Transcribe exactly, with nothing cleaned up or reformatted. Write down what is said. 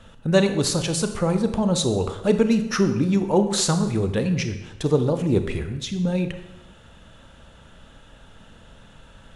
And then it was such a surprise upon us all. I believe truly you owe some of your danger to the lovely appearance you made.